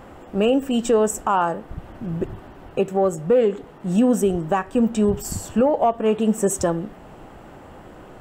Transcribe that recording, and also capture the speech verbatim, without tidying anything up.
Main features are it was built using vacuum tube slow operating system,